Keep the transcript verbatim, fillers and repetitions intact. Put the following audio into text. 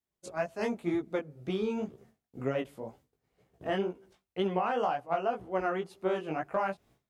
I thank you, but being grateful. And in my life, I love when I read Spurgeon, I cry